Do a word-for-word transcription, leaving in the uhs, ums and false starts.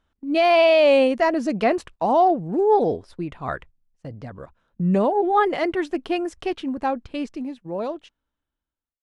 "Nay, that is against all rule, sweetheart," said Deborah. "No one enters the king's kitchen without tasting his royal